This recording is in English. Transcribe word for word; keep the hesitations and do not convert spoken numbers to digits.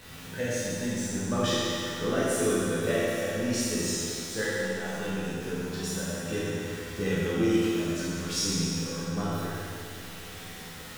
passing things into motion. The light skills, but that at least is certainly not limited to just a given day of the week, uh, to proceed or month.